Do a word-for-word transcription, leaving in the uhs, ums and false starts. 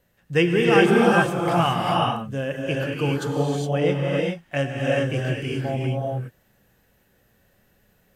They realized with the car that it could go its own way and then it could be more